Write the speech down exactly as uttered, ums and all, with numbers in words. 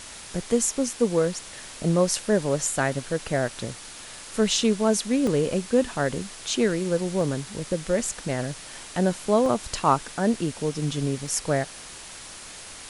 But this was the worst and most frivolous side of her character, for she was really a good-hearted, cheery little woman, with a brisk manner and a flow of talk unequalled in Geneva Square.